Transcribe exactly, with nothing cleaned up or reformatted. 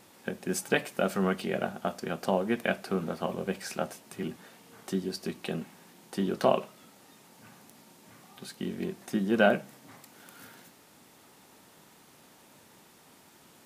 ett streck där för att markera att vi har tagit ett hundratal och växlat till tio stycken tiotal. Då skriver vi tio där.